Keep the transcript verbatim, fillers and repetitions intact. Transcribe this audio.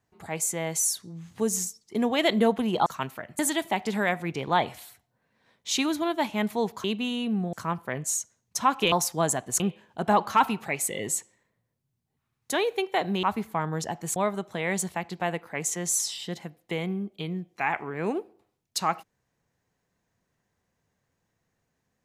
crisis was in a way that nobody else conference, as it affected her everyday life. She was one of the handful of maybe more conference talking else was at this about coffee prices. Don't you think that maybe coffee farmers at this more of the players affected by the crisis should have been in that room talking?